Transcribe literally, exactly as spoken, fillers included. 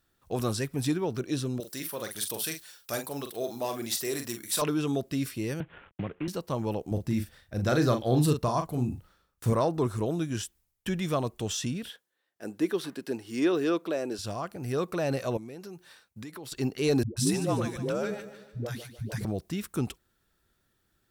Of dan zegt men, zie je wel, er is een motief, wat Christophe zegt, dan komt het Openbaar Ministerie, die, ik zal u eens een motief geven, maar is dat dan wel het motief? En dat is dan onze taak om, vooral door grondige studie van het dossier, en dikwijls zit het in heel, heel kleine zaken, heel kleine elementen, dikwijls in ene zin van een getuige, dat je, dat je motief kunt